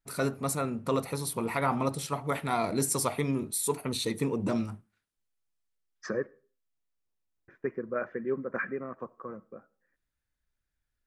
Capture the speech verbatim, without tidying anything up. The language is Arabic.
خدت مثلا ثلاث حصص ولا حاجة عمالة تشرح واحنا لسه صاحيين من الصبح مش شايفين قدامنا. ساعتها افتكر بقى في اليوم ده تحديدا، انا افكرك بقى